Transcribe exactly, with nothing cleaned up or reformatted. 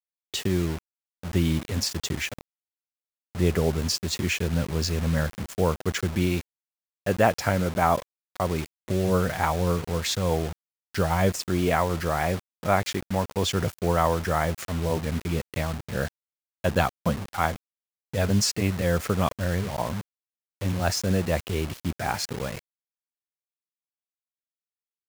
to the institution, the adult institution that was in American Fork, which would be at that time about probably four hour or so drive, three hour drive, actually more closer to four hour drive from Logan to get down here at that point in time. Devin stayed there for not very long. In less than a decade, he passed away.